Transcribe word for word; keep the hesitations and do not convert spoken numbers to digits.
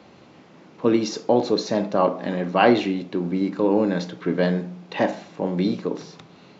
Police also sent out an advisory to vehicle owners to prevent theft from vehicles.